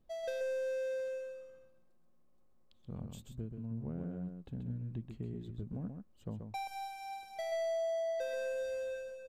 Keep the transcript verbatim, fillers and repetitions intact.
So it's a bit more wet and decays a bit more. So